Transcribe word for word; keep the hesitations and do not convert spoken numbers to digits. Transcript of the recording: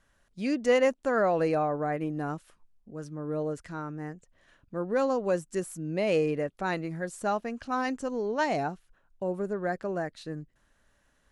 "You did it thoroughly, all right enough," was Marilla's comment. Marilla was dismayed at finding herself inclined to laugh over the recollection.